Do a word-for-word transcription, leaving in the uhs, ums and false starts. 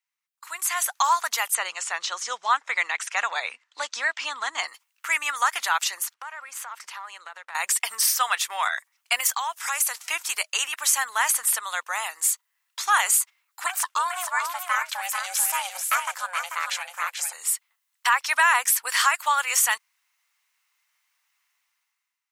Quince has all the jet-setting essentials you'll want for your next getaway, like European linen, premium luggage options, buttery soft Italian leather bags, and so mumuch more. And is all priced at fifty to eighty percent less than similar brands. Plus, Quince only works with factories that use safe, ethical manufacturing practices. Pack your bags with high-quality essentials.